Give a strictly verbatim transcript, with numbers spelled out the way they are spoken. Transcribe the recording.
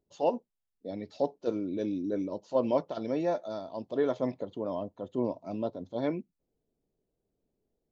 للأطفال، يعني تحط ال- لل- للأطفال مواد تعليمية آه، عن طريق الأفلام الكرتون أو عن الكرتون عامة، فاهم؟